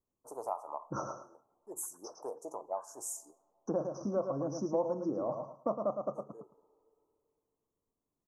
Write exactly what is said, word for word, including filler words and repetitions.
这个叫什么？世袭，对，这种叫世袭。对，听着好像细胞分解哦。